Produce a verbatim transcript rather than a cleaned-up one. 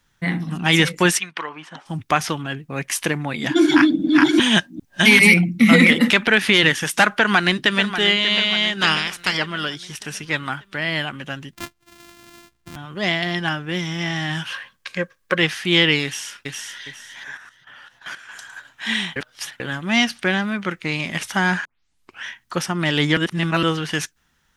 Ahí Sí, después improvisas un paso medio extremo y ya. sí, sí. Ok, ¿qué prefieres? ¿Estar permanentemente... Nah, esta ya me lo dijiste, así que no, espérame tantito. A ver, a ver. ¿Qué prefieres? Es- es- Espérame, espérame, porque esta cosa me leyó de mal dos veces.